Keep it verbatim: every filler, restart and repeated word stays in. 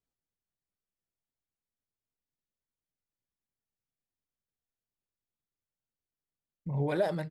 ما هو لا، ما